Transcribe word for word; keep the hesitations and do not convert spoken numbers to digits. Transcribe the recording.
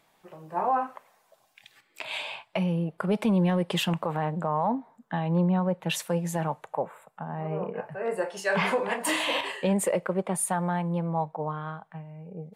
wyglądała? Kobiety nie miały kieszonkowego, nie miały też swoich zarobków. No dobra, to jest jakiś argument. Więc kobieta sama nie mogła